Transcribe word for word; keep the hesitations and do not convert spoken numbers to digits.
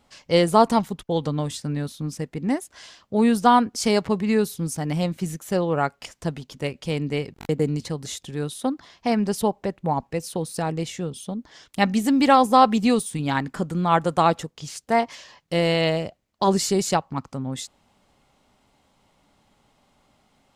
E, zaten futboldan hoşlanıyorsunuz hepiniz. O yüzden şey yapabiliyorsunuz, hani hem fiziksel olarak tabii ki de kendi bedenini çalıştırıyorsun, hem de sohbet muhabbet sosyalleşiyorsun. Yani bizim biraz daha biliyorsun, yani kadınlarda daha çok işte e, alışveriş yapmaktan hoş.